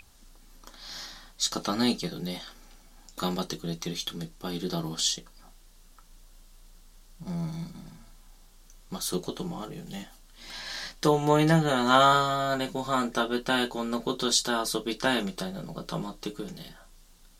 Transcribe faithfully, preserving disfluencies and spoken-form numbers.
仕方ないけどね、頑張ってくれてる人もいっぱいいるだろうし、うーんまあそういうこともあるよねと思いながらな、ね、ご飯食べたい、こんなことしたい、遊びたいみたいなのが溜まってくるね。